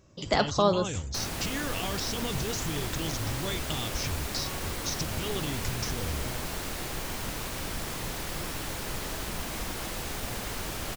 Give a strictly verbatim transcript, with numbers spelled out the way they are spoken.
that خالص. Here are some of this vehicle's great options. Stability control,